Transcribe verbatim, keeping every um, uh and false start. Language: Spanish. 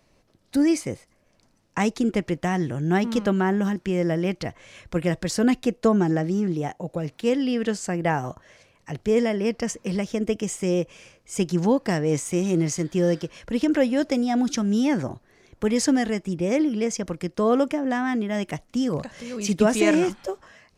tú dices, hay que interpretarlos, no hay mm. que tomarlos al pie de la letra, porque las personas que toman la Biblia o cualquier libro sagrado al pie de la letra es la gente que se, se equivoca a veces, en el sentido de que, por ejemplo, yo tenía mucho miedo. Por eso me retiré de la iglesia, porque todo lo que hablaban era de castigo. castigo si tú haces esto,